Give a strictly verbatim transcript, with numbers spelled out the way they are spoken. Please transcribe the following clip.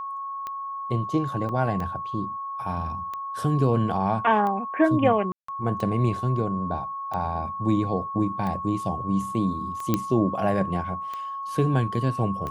engine เขาเรียกว่าอะไรนะครับพี่อ่าเครื่องยนต์อ๋ออ่าเครื่อคืองยนต์มันจะไม่มีเครื่องยนต์แบบอ่า วี หก วี แปด วี สอง วี สี่ สี่สูบอะไรแบบเนี้ยครับซึ่งมันก็จะส่งผล